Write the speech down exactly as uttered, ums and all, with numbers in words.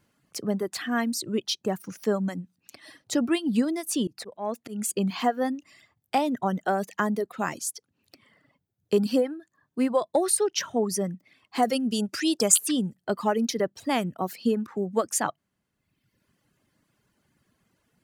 when the times reach their fulfillment, to bring unity to all things in heaven and on earth under Christ. In him, we were also chosen, having been predestined according to the plan of him who works out